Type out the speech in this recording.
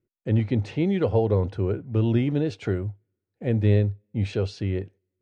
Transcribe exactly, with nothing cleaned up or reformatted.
and you continue to hold on to it, believing it's true, and then you shall see it